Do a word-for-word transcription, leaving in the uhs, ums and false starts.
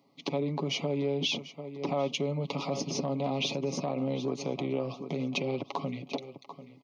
ترین گشایش توجه متخصصان ارشد سرمایه‌گذاری را به این جلب کنید.